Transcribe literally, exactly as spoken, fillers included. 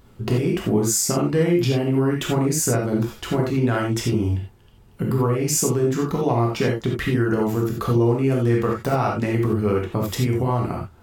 Date was Sunday, January twenty-seventh, twenty nineteen. A gray cylindrical object appeared over the Colonia Libertad neighborhood of Tijuana.